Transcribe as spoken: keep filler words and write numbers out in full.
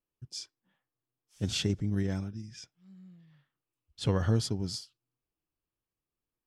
and shaping realities. Mm. So rehearsal was